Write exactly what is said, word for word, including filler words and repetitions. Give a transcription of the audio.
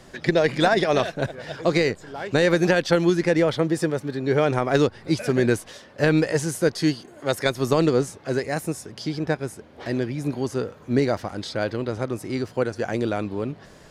Genau, gleich auch noch. Okay, naja, wir sind halt schon Musiker, die auch schon ein bisschen was mit den Gehören haben, also ich zumindest. Ähm, es ist natürlich was ganz Besonderes. Also erstens, Kirchentag ist eine riesengroße Mega-Veranstaltung. Das hat uns eh gefreut, dass wir eingeladen wurden.